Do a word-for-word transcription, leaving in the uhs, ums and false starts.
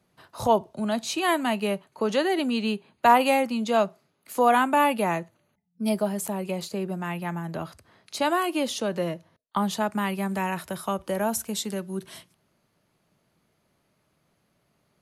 خب اونا چی هن مگه؟ کجا داری میری؟ برگرد اینجا. فوراً برگرد. نگاه سرگشته‌ای به مریم انداخت. چه مرگش شده؟ آن شب مریم در رخت خواب دراز کشیده بود